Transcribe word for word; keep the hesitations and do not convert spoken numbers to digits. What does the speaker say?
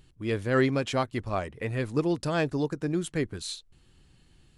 We are very much occupied and have little time to look at the newspapers.